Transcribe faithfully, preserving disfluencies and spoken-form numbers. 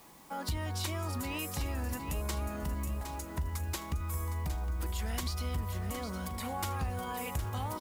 Chills me to the bone, but drenched in vanilla twilight.